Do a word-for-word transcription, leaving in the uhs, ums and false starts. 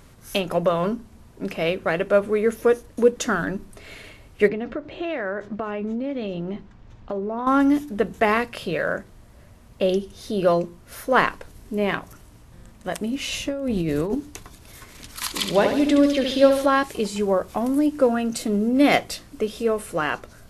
ankle bone, okay, right above where your foot would turn. You're going to prepare by knitting along the back here a heel flap. Now, let me show you what you do with your heel flap is you are only going to knit the heel flap